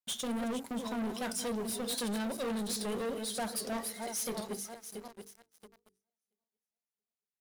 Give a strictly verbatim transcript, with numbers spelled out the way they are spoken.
Furstenau comprend le quartier de Furstenau-Eulenstede, Schwarzbach, Sedlitz.